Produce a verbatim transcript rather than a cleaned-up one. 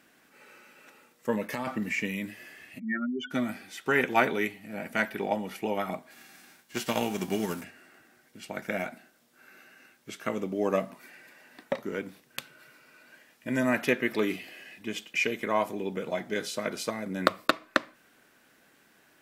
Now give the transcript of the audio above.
from a copy machine, and I'm just going to spray it lightly. In fact, it'll almost flow out just all over the board, just like that. Just cover the board up good. And then I typically just shake it off a little bit like this, side to side, and then